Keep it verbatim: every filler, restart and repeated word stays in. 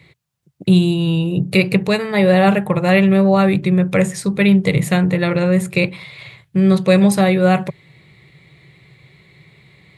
y que, que puedan ayudar a recordar el nuevo hábito y me parece súper interesante. La verdad es que nos podemos ayudar